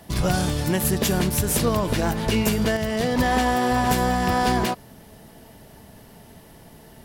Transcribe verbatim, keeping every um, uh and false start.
Tva, ne sjećam se svoga imena.